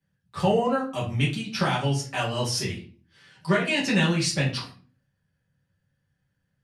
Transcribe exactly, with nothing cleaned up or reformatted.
co-owner of Mickey Travels, L L C. Greg Antonelli spent